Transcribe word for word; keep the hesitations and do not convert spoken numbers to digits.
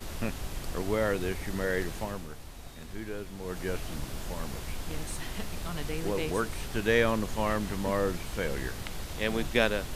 Or where this you married a farmer. And who does more justice than the farmers? Yes, on a daily what basis. What works today on the farm, tomorrow's a failure. And we've got a